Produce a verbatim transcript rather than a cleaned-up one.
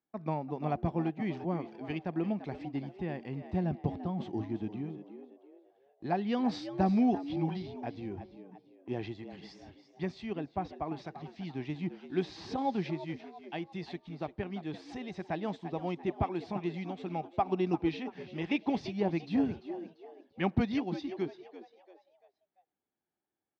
Dans, dans, dans la parole de Dieu, et je vois véritablement que la fidélité a, a une telle importance aux yeux de Dieu. L'alliance d'amour qui nous lie à Dieu et à Jésus-Christ. Bien sûr, elle passe par le sacrifice de Jésus. Le sang de Jésus a été ce qui nous a permis de sceller cette alliance. Nous avons été par le sang de Jésus non seulement pardonnés nos péchés, mais réconciliés avec Dieu. Mais on peut dire aussi que